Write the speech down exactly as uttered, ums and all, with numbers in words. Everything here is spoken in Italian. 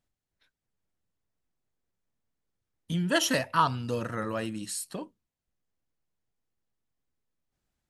Invece Andor lo hai visto?